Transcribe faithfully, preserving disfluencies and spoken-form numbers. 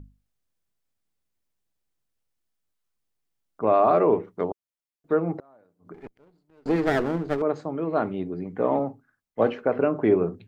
Claro, eu vou perguntar. Os meus ex-alunos agora são meus amigos, então pode ficar tranquila.